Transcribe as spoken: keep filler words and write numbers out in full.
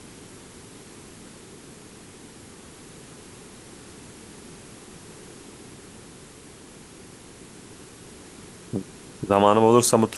Zamanım olursa